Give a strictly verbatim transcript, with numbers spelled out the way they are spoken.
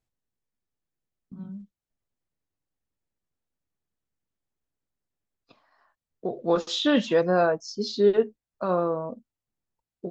嗯，我我是觉得其实呃。